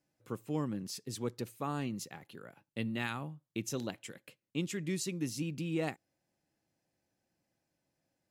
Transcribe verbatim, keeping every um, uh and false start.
Performance is what defines Acura, and now it's electric. Introducing the Z D X.